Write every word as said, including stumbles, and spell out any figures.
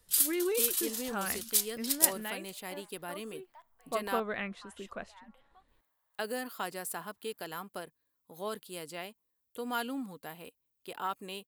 Three weeks is time. Isn't that nice? While Clover anxiously questioned. अगर ख्वाजा साहब के कलाम पर गौर किया जाए तो मालूम होता है कि आपने